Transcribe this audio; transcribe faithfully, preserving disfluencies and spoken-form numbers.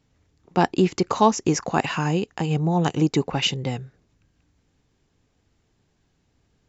But if the cost is quite high I am more likely to question them